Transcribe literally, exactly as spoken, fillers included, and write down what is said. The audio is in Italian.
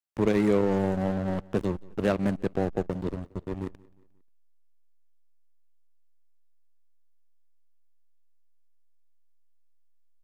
Pure io ho speso realmente poco quando sono stato lì.